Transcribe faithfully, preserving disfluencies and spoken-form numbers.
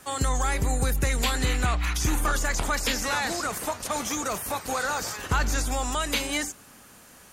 On arrival if they running up. Shoot first, ask questions last. Who the fuck told you to fuck with us? I just want money, it's